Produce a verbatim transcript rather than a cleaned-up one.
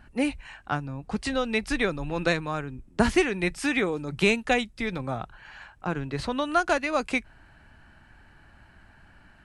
ね、あの、こっちの熱量の問題もある、出せる熱量の限界っていうのがあるんで、その中では結構、